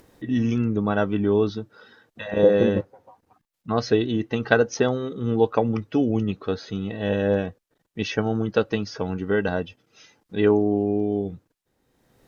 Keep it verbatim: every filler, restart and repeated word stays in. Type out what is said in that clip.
lindo, maravilhoso. É É, incrível. nossa, e, e tem cara de ser um, um local muito único, assim. É, me chama muita atenção, de verdade. Eu